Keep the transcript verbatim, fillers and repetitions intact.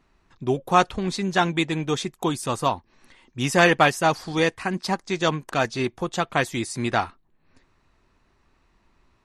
녹화 통신 장비 등도 싣고 있어서 미사일 발사 후의 탄착 지점까지 포착할 수 있습니다.